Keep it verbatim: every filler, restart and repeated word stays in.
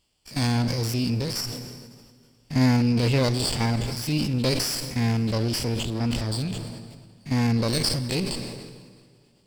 and a z index, and here I'll just add z index and I will set it to one thousand, and let's update.